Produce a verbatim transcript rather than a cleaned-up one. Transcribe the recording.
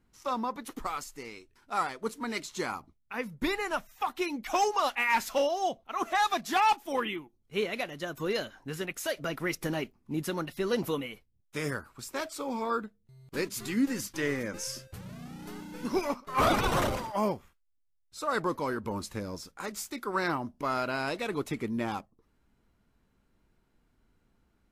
Thumb up its prostate. Alright, what's my next job? I've been in a fucking coma, asshole! I don't have a job for you! Hey, I got a job for you. There's an Excite Bike race tonight. Need someone to fill in for me. There, was that so hard? Let's do this dance. Oh, sorry I broke all your bones, Tails. I'd stick around, but uh, I gotta go take a nap.